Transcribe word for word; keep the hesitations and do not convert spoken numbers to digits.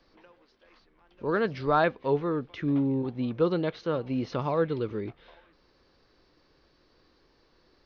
We're gonna drive over to the building next to the Sahara delivery.